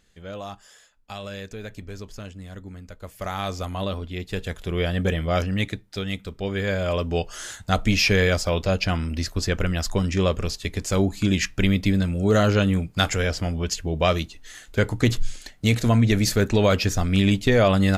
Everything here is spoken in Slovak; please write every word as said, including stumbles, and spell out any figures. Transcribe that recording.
veľa, ale to je taký bezobsažný argument, taká fráza malého dieťaťa, ktorú ja neberiem vážne. Mne keď to niekto povie alebo napíše, ja sa otáčam, diskusia pre mňa skončila, proste keď sa uchýliš k primitívnemu urážaniu, na čo ja sa mám vôbec s tebou baviť. To je ako keď niekto vám ide vysvetľovať, že sa mýlite, ale